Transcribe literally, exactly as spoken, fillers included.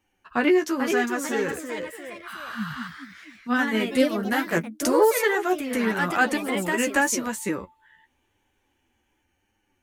ありがとうございます。はあ、まあね、でもなんかどうすればっていうのは、あ、でもレターしますよ。